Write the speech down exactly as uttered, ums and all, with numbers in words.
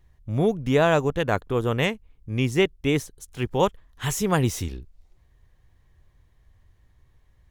মোক দিয়াৰ আগতে ডাক্তৰজনে নিজে টেষ্ট ষ্ট্ৰিপত হাঁচি মাৰিছিল।